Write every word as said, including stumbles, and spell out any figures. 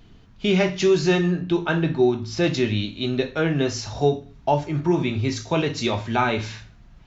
He had chosen to undergo surgery in the earnest hope of improving his quality of life.